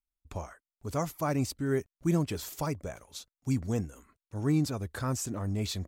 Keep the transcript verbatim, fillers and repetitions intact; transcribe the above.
apart. With our fighting spirit, we don't just fight battles, we win them. Marines are the constant our nation